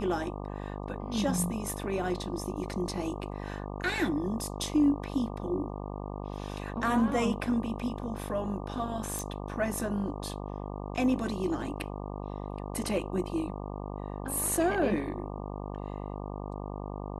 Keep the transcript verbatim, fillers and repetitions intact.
you like, but just these three items that you can take, and two people. Oh, and wow. They can be people from past, present, anybody you like to take with you. Okay. So